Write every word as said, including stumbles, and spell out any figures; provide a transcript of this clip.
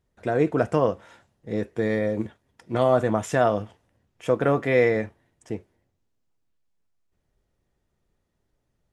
clavículas, todo. Este, no, es demasiado. Yo creo que sí.